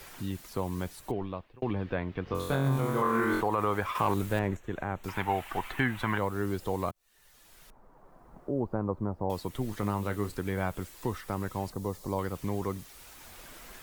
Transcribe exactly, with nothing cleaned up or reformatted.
gick som ett skållatroll helt enkelt. Så fem miljarder U S-dollar, då är vi halvvägs till Apples nivå på tusen miljarder U S-dollar. Och sen då som jag sa, så torsdagen andra augusti blev Apple första amerikanska börsbolaget att nå då